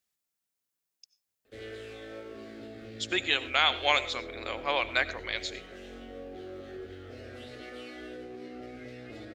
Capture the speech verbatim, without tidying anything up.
Speaking of not wanting something, though, how about necromancy?